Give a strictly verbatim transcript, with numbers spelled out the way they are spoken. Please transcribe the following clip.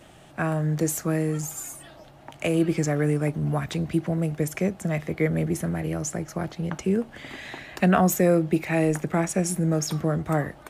Um, this was A, because I really like watching people make biscuits, and I figured maybe somebody else likes watching it too. And also because the process is the most important part.